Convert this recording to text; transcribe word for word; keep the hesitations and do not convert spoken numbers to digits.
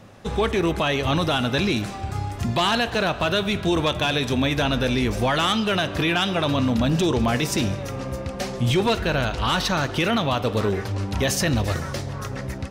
ಕೋಟಿ ರೂಪಾಯಿ ಅನುದಾನದಲ್ಲಿ ಬಾಲಕರ ಪದವಿ ಪೂರ್ವ ಕಾಲೇಜು ಮೈದಾನದಲ್ಲಿ ಒಳಾಂಗಣ ಕ್ರೀಡಾಂಗಣವನ್ನು ಮಂಜೂರು ಮಾಡಿಸಿ ಯುವಕರ ಆಶಾ ಕಿರಣವಾದವರು ಎಸ್ ಎನ್ ಅವರು.